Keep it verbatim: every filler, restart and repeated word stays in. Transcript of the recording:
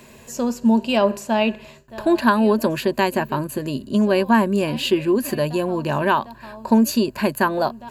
So smoky outside. 通常我总是待在房子里，因为外面是如此的烟雾缭绕，空气太脏了。